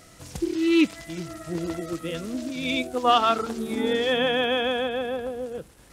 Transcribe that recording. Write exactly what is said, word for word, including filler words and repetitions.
скрипки, бубен и кларнет.